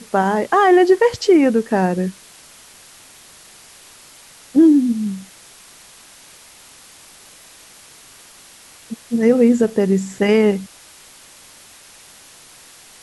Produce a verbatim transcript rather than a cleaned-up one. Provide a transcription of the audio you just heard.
pai. Ah, ele é divertido, cara. Hum, Heloísa Périssé.